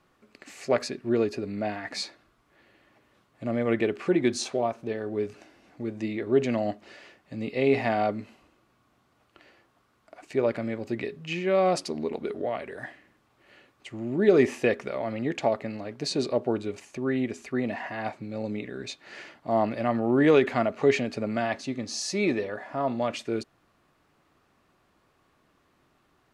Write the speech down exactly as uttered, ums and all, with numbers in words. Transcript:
flex it really to the max. And I'm able to get a pretty good swath there with, with the original. And the Ahab, I feel like I'm able to get just a little bit wider. It's really thick though. I mean, you're talking like this is upwards of three to three and a half millimeters. Um, and I'm really kind of pushing it to the max. You can see there how much those